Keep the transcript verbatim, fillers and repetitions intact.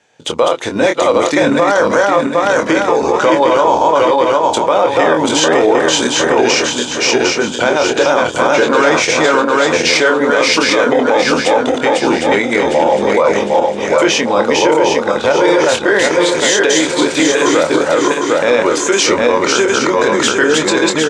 It's about connecting about with the environment, environment people who call it home. It's about hearing the stories and traditions that have been passed down for generations and sharing unforgettable moments with the people who meet you along the way. Fishing like a fishing and having an experience that stays with you forever. And with fishing, you can experience it as near